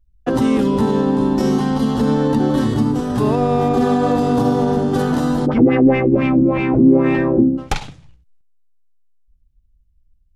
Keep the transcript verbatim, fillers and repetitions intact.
רדיו בוא